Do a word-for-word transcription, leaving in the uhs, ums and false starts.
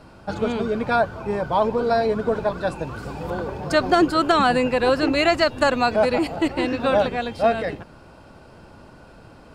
చెప్తాం చూద్దాం అది ఇంకా రోజు మీరే చెప్తారు మాకు ఎన్ని కోట్ల కలెక్షన్.